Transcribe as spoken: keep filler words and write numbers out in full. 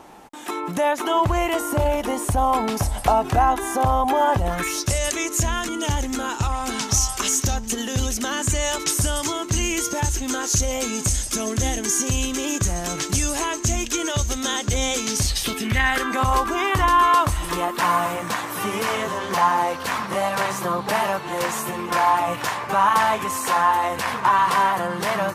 There's no way to say this song's about someone else. Every time you're not in my arms, I start to lose myself. Someone please pass me my shades, don't let them see me down. You have taken over my days, so tonight I'm going out. Yet I'm feeling like there is no better place than right by your side. I had a little